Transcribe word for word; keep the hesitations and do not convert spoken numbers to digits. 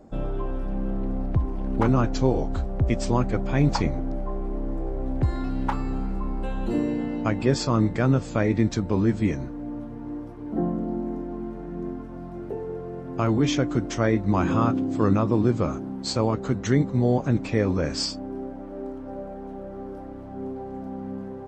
When I talk, it's like a painting. I guess I'm gonna fade into Bolivian. I wish I could trade my heart for another liver, so I could drink more and care less.